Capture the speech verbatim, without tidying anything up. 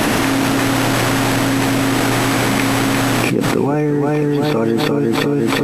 Keep the wire, wire, solder, solder, solder.